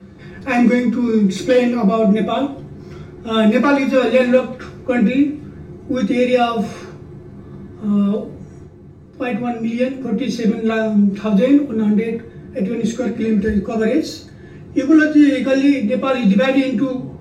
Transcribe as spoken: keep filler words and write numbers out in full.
I am going to explain about Nepal. Uh, Nepal is a landlocked country with area of uh, zero point one million forty-seven thousand one hundred eighty-one square kilometer coverage. Ecologically, Nepal is divided into